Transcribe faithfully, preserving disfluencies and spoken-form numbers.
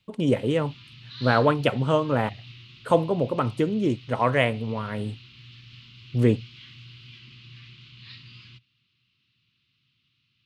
như vậy hông? Và quan trọng hơn là không có một cái bằng chứng gì rõ ràng ngoài việc